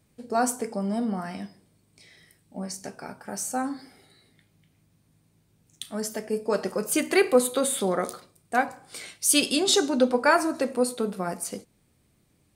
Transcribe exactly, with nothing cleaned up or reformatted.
І пластику немає. Ось така краса. Ось такий котик. Оці три по сто сорок. Так? Всі інші буду показувати по сто двадцять.